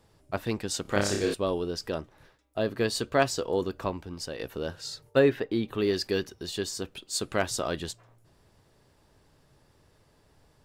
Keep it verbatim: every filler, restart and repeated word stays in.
I think a suppressor goes well with this gun. I either go suppressor or the compensator for this. Both are equally as good. It's just suppressor I just